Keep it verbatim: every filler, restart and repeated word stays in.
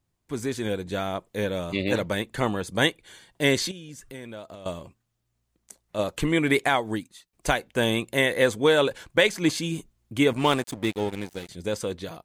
position at a job at a mm-hmm. at a bank, Commerce Bank, and she's in a, a, a community outreach type thing, and as well, basically she give money to big organizations. That's her job.